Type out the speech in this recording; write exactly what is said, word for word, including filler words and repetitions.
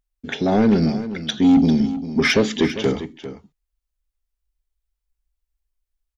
kleinen Betrieben Beschäftigte.